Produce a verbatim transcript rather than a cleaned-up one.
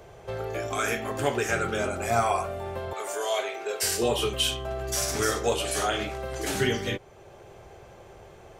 I, I probably had about an hour of riding that wasn't where it wasn't raining. It pretty